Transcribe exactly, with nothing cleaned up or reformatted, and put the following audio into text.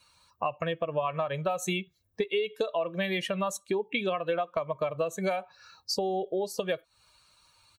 ਆਪਣੇ ਪਰਿਵਾਰ ਨਾਲ ਰਹਿੰਦਾ ਸੀ ਤੇ ਇਹ ਇੱਕ ਆਰਗੇਨਾਈਜੇਸ਼ਨ ਦਾ ਸਿਕਿਉਰਿਟੀ ਗਾਰਡ ਜਿਹੜਾ ਕੰਮ ਕਰਦਾ ਸੀਗਾ। ਸੋ ਉਸ ਵਿਅਕਤੀ